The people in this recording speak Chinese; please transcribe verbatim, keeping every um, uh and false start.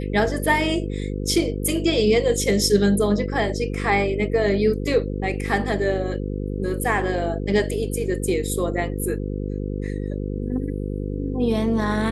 然后就在去进电影院的前十分钟，就快点去开那个 YouTube 来看他的哪吒的那个第一季的解说，这样子。原来